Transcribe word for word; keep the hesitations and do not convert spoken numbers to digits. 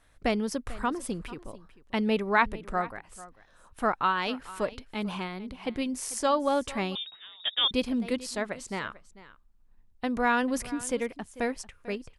Ben was a promising pupil and made rapid progress, for eye, foot, and hand had been so well trained, did him good service now. And Brown was considered a first-rate